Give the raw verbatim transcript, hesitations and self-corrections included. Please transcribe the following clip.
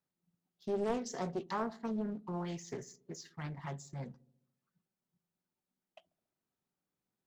He lives at the Al-Fayoum Oasis, his friend had said.